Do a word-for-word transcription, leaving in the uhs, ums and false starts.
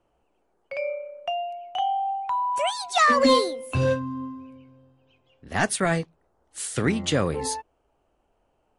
Three Joeys! That's right, three Joeys.